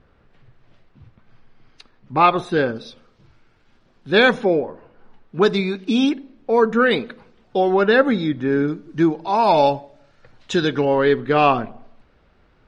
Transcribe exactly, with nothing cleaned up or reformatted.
The Bible says, therefore, whether you eat or drink or whatever you do, do all to the glory of God.